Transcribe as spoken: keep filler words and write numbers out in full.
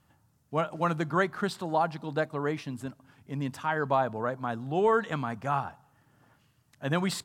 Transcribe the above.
One of the great Christological declarations in, in the entire Bible, right? My Lord and my God. And then we